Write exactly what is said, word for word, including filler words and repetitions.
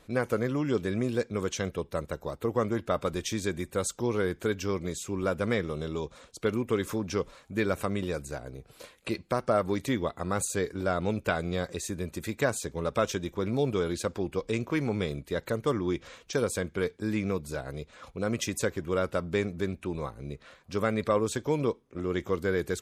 nata nel luglio del millenovecentottantaquattro, quando il Papa decise di trascorrere tre giorni sull'Adamello, nello sperduto rifugio della famiglia Zani. Che Papa Wojtyła amasse la montagna e si identificasse con la pace di quel mondo è risaputo, e in quei momenti accanto a lui c'era sempre Lino Zani, un'amicizia che è durata ben ventuno anni. Giovanni Paolo secondo, lo ricorderete,